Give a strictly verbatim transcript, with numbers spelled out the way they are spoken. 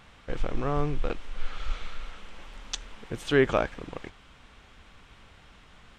if I'm wrong, but it's three o'clock in the morning.